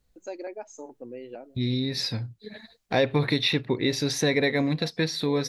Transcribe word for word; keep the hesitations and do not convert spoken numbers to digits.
Desagregação também já, né? Isso. Aí porque, tipo, isso segrega muitas pessoas